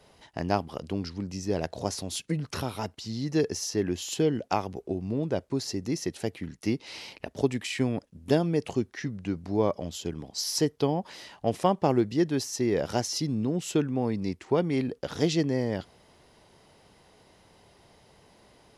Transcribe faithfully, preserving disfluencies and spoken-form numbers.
Un arbre, donc je vous le disais, à la croissance ultra rapide, c'est le seul arbre au monde à posséder cette faculté. La production d'un mètre cube de bois en seulement sept ans. Enfin, par le biais de ses racines, non seulement il nettoie, mais il régénère.